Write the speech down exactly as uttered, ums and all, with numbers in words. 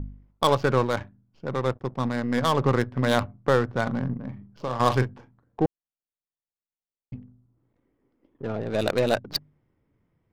Alsedolle, sedolle tota, niin, niin, algoritmeja pöytään, niin, niin saadaan sitten. Joo, ja vielä, vielä